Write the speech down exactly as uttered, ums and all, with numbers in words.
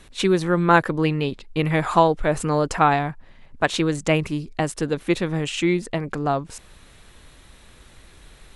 She was remarkably neat in her whole personal attire, but she was dainty as to the fit of her shoes and gloves.